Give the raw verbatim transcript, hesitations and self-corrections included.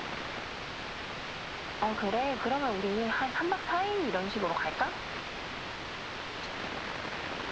어, 그래. 그러면 우리 한 삼 박 사 일 이런 식으로 갈까?